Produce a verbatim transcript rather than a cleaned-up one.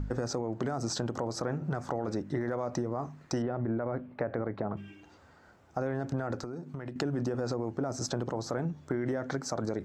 വിദ്യാഭ്യാസ വകുപ്പിലെ assistant professor in nephrology Ezhava തീവ തീയ ബില്ലവ കാറ്റഗറിക്കാണ്. അത് കഴിഞ്ഞാൽ പിന്നെ അടുത്തത് മെഡിക്കൽ വിദ്യാഭ്യാസ വകുപ്പിൽ assistant professor in paediatric surgery